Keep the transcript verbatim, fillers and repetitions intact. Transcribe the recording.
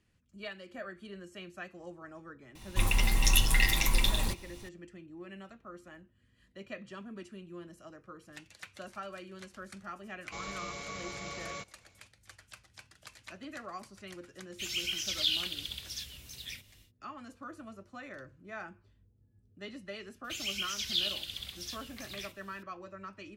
Yeah, and they kept repeating the same cycle over and over again because they, they had to make a decision between you and another person. They kept jumping between you and this other person. So that's probably why you and this person probably had an on and off relationship. I think they were also staying with, in this situation because of money. Oh, and this person was a player. Yeah. They just, they, this person was non-committal. This person couldn't make up their mind about whether or not they